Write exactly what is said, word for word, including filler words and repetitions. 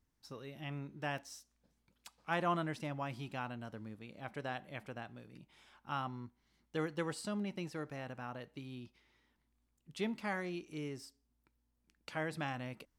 Absolutely. And that's, I don't understand why he got another movie after that, after that movie. Um, there, there were so many things that were bad about it. The Jim Carrey is charismatic.